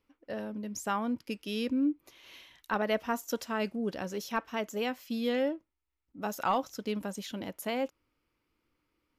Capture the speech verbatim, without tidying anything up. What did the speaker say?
äh, dem Sound gegeben. Aber der passt total gut. Also ich habe halt sehr viel, was auch zu dem, was ich schon erzählt